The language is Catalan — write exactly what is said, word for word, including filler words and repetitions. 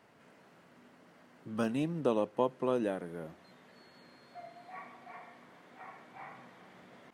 Venim de la Pobla Llarga.